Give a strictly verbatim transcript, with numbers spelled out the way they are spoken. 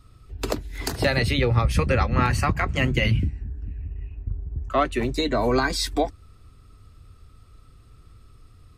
Xe này sử dụng hộp số tự động sáu cấp nha anh chị. Có chuyển chế độ lái Sport.